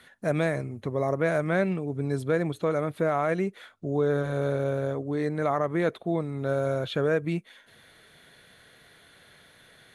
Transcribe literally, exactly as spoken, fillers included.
امان، تبقى العربيه امان، وبالنسبه لي مستوى الامان فيها عالي. و... وان العربيه تكون آه، شبابي.